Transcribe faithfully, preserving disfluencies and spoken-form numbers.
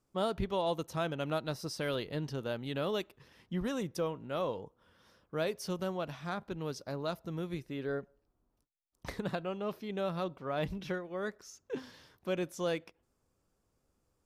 Well, people all the time, and I'm not necessarily into them, you know, like you really don't know, right? So then what happened was I left the movie theater, and I don't know if you know how Grindr works, but it's like